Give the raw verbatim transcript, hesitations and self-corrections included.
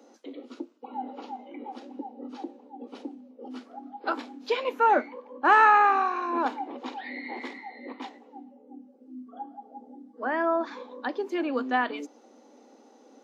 Oh, Jennifer! Ah! Well, I can tell you what that is.